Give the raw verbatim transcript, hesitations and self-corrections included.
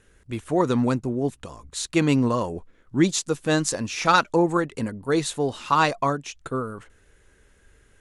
Before them went the wolf dog, skimming low, reached the fence and shot over it in a graceful, high-arched curve.